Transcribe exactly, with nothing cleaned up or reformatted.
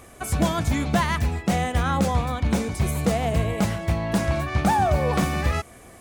just want you back.